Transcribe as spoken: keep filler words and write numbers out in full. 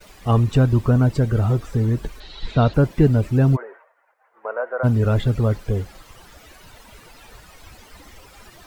आमच्या दुकानाच्या ग्राहक सेवेत सातत्य नसल्यामुळे मला जरा निराशाच वाटतंय.